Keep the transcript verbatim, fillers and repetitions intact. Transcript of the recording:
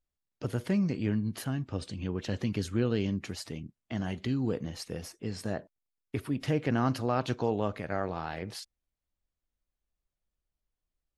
But the thing that you're signposting here, which I think is really interesting, and I do witness this, is that if we take an ontological look at our lives,